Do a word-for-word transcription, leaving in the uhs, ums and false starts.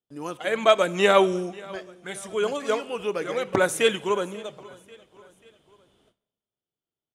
Aimba ba niaou mais siko yango yango placer likolo ba ninga